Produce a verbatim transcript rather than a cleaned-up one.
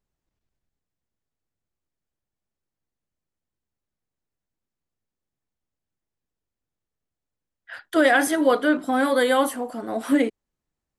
对，而且我对朋友的要求可能会